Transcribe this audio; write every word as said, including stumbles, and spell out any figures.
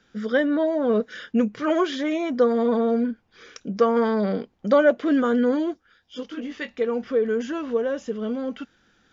vraiment euh, nous plonger dans, dans, dans la peau de Manon, surtout du fait qu'elle emploie le jeu. Voilà, c'est vraiment tout.